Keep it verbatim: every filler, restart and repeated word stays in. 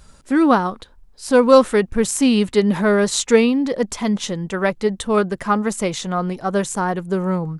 Throughout, Sir Wilfrid perceived in her a strained attention directed toward the conversation on the other side of the room.